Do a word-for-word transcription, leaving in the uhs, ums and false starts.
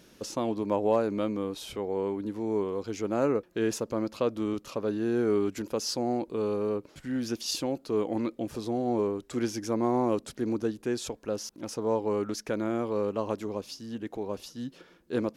Bassin Audomarois et même sur, euh, au niveau euh, régional. Et ça permettra de travailler euh, d'une façon euh, plus efficiente en, en faisant euh, tous les examens, euh, toutes les modalités sur place, à savoir euh, le scanner, euh, la radiographie, l'échographie et maintenant